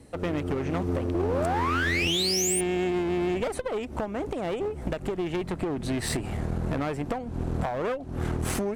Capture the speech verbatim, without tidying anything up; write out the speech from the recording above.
A P M aqui hoje não tem. E é isso daí, comentem aí, daquele jeito que eu disse. É nóis então, valeu, fui!